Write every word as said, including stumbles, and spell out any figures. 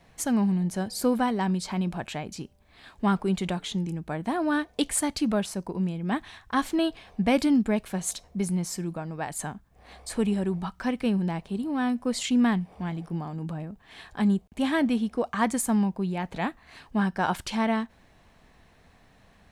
सँग हुनुहुन्छ शोभा लामिछाने भट्टराईजी। उहाँको इन्ट्रोडक्सन दिनुपर्दा उहाँ एकसाठी वर्षको उमेरमा आफ्नै बेड एन्ड ब्रेकफास्ट बिजनेस सुरु गर्नुभएको छ। छोरीहरू भर्खरकै हुँदाखेरि उहाँको श्रीमान उहाँले गुमाउनुभयो अनि त्यहाँदेखिको आजसम्मको यात्रा उहाँका अप्ठ्यारा